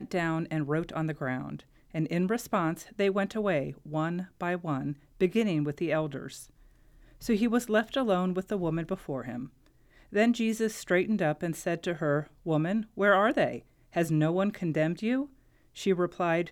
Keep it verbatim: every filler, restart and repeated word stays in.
down and wrote on the ground, and in response they went away, one by one, beginning with the elders. So he was left alone with the woman before him. Then Jesus straightened up and said to her, "Woman, where are they? Has no one condemned you?" She replied,